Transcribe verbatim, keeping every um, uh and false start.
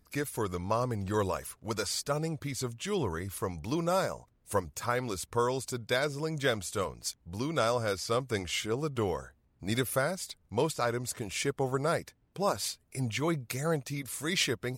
Gift for the mom in your life with a stunning piece of jewelry from Blue Nile. From timeless pearls to dazzling gemstones, Blue Nile has something she'll adore. Need it fast? Most items can ship overnight. Plus, enjoy guaranteed free shipping